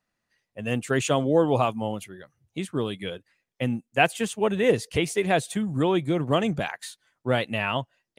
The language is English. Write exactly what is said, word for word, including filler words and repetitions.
And then Treshaun Ward will have moments where you go, he's really good. And that's just what it is. K-State has two really good running backs right now.